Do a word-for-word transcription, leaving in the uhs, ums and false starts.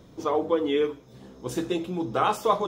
usar o banheiro. Você tem que mudar a sua rotina.